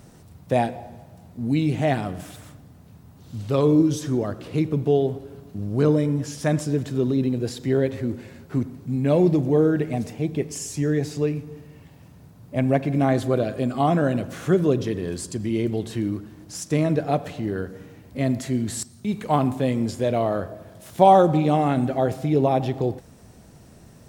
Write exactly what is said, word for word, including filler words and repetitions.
that we have those who are capable, willing, sensitive to the leading of the Spirit, who, who know the Word and take it seriously, and recognize what a, an honor and a privilege it is to be able to stand up here and to speak on things that are far beyond our theological,